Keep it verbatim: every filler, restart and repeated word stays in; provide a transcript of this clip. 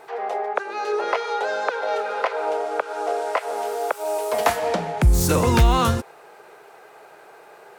So long.